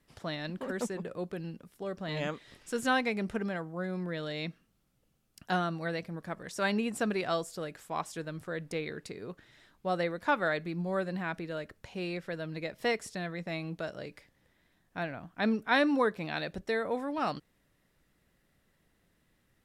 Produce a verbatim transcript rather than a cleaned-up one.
plan, cursed open floor plan. Yep. So it's not like I can put them in a room really um, where they can recover. So I need somebody else to like foster them for a day or two while they recover. I'd be more than happy to like pay for them to get fixed and everything. But like, I don't know. I'm I'm working on it, but they're overwhelmed.